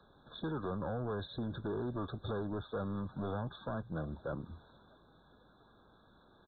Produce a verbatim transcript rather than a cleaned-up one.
Children always seem to be able to play with them without frightening them.